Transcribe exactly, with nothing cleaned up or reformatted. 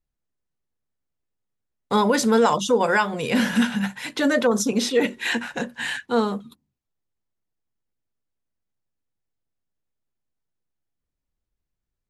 嗯，为什么老是我让你？就那种情绪。嗯